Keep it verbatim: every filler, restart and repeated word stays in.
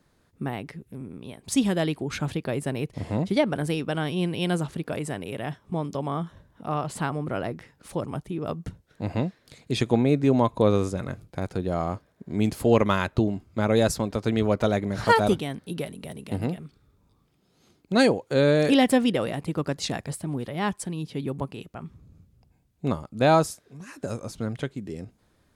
meg ilyen pszichedelikus afrikai zenét. Uh-huh. Úgyhogy ebben az évben a, én, én az afrikai zenére mondom a, a számomra legformatívabb. Uh-huh. És akkor médium, akkor az a zene. Tehát, hogy a mint formátum. Már hogy azt mondtad, hogy mi volt a legmeghatározóbb. Hát igen, igen, igen, igen, uh-huh. igen. Na jó. Ö... Illetve videójátékokat is elkezdtem újra játszani, így, hogy jobb a gépem. Na, de az, hát az, az nem csak idén.